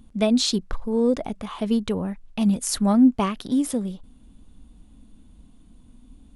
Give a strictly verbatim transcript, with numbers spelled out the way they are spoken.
Then she pulled at the heavy door, and it swung back easily.